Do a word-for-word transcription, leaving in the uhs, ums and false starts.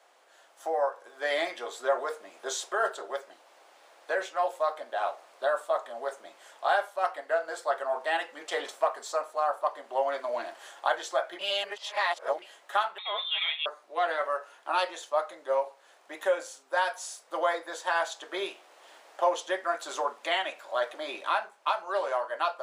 For the angels, they're with me. The spirits are with me. There's no fucking doubt. They're fucking with me. I have fucking done this like an organic mutated fucking sunflower fucking blowing in the wind. I just let people in the shadow come to whatever, and I just fucking go, because that's the way this has to be. Post-ignorance is organic like me. I'm I'm really organic, not the